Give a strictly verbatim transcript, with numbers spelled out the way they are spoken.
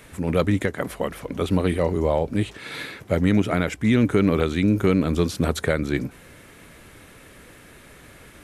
Und da bin ich gar kein Freund von. Das mache ich auch überhaupt nicht. Bei mir muss einer spielen können oder singen können, ansonsten hat es keinen Sinn.